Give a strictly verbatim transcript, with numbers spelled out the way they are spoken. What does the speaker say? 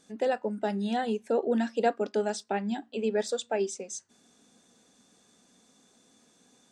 La compañía hizo una gira por toda España y diversos países.